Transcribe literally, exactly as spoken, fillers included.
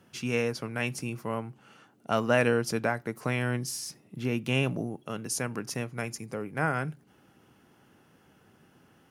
she has from nineteen from a letter to Doctor Clarence J. Gamble on December tenth, nineteen thirty-nine.